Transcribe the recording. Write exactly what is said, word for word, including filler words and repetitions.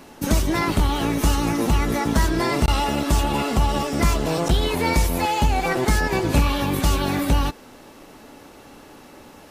With my hands, hands, hands above my head, head, head, like Jesus said I'm gonna dance, dance, dance.